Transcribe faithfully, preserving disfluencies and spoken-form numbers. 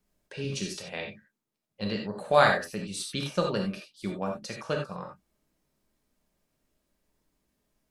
pages to hang, and it requires that you speak the link you want to click on.